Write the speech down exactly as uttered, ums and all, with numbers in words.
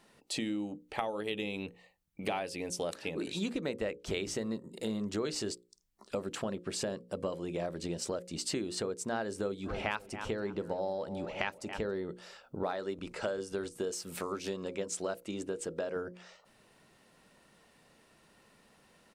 to power hitting guys against left-handers. You could make that case, and, and Joyce is over twenty percent above league average against lefties too. So it's not as though you have to carry Duvall and you have to carry Riley because there's this version against lefties that's a better